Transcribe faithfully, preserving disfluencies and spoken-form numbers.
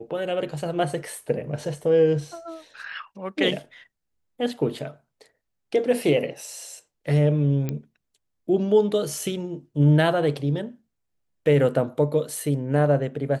Pueden haber cosas más extremas. Esto es... Ah, ok. Mira, escucha. ¿Qué prefieres? Em, ¿un mundo sin nada de crimen, pero tampoco sin nada de privacidad?